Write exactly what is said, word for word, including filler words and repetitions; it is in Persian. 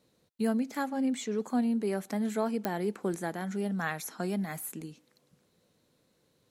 یا می توانیم شروع کنیم به یافتن راهی برای پل زدن روی مرزهای نسلی.